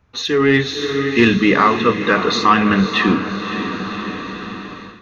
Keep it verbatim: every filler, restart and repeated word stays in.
series, he'll be out of that assignment too.